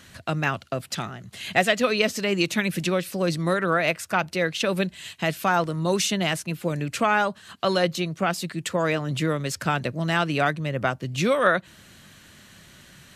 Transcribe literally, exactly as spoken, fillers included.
amount of time. As I told you yesterday, the attorney for George Floyd's murderer, ex-cop Derek Chauvin, had filed a motion asking for a new trial, alleging prosecutorial and juror misconduct. Well, now the argument about the juror